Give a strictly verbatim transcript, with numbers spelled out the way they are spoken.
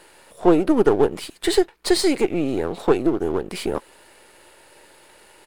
回路的问题，就是这是一个语言回路的问题哦。